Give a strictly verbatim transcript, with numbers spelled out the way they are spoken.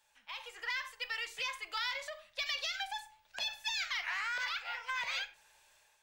Έχεις γράψει την περιουσία στην κόρη σου και με γέμισες μη ψέματα!